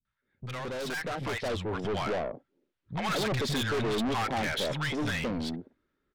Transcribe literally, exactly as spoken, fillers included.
But are the sacrifices worthwhile? I want us to consider in this podcast three things